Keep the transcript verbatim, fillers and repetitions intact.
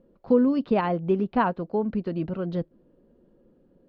colui che ha il delicato compito di progettare